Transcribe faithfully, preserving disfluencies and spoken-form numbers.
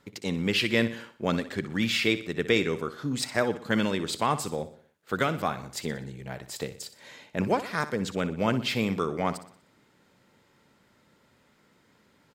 in Michigan, one that could reshape the debate over who's held criminally responsible for gun violence here in the United States. And what happens when one chamber wants